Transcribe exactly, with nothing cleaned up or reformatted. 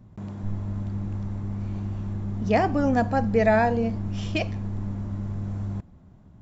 Я был на подбирали хе